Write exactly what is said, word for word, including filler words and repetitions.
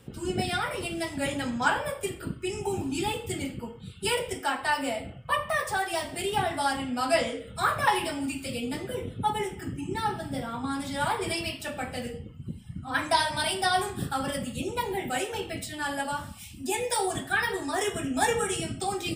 தூய்மையான எண்ணங்கள் நம் மரணத்திற்கு பின்பும் நிலைத்து நிற்கும். எடுத்துக்காட்டாக பட்டாச்சாரியார் பெரியாழ்வாரின் மகள் ஆண்டாளிடம் உதித்த எண்ணங்கள் அவளுக்கு பின்னால் வந்த ராமானுஜரால் நிறைவேற்றப்பட்டது. ஆண்டாள் மறைந்தாலும் அவரது எண்ணங்கள் வலிமை பெற்றன அல்லவா? எந்த ஒரு கனவு மறுபடி மறுபடியும் தோன்றி